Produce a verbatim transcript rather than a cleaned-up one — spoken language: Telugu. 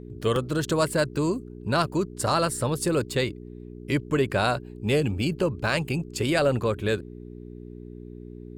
దురదృష్టవశాత్తు నాకు చాలా సమస్యలొచ్చాయి, ఇప్పుడిక నేను మీతో బ్యాంకింగ్ చెయ్యాలనుకోవట్లేదు.